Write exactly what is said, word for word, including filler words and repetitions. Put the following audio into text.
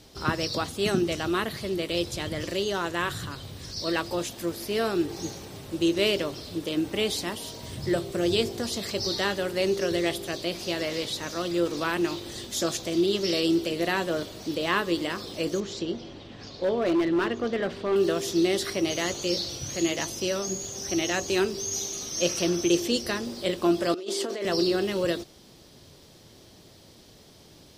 adecuación de la margen derecha del río Adaja o la construcción vivero de empresas, los proyectos ejecutados dentro de la Estrategia de Desarrollo Urbano Sostenible e Integrado de Ávila, EDUSI, o en el marco de los fondos Next Generation, Generation ejemplifican el compromiso de la Unión Europea